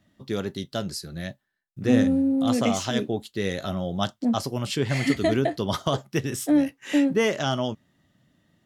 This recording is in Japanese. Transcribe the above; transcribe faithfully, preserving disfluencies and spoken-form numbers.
言われて行ったんですよね。うで、ーん、朝嬉し早い。く起きて、あの、ま、うん。あそこの周辺もちょっとぐるっと回ってですうん、ね。うん。で、あの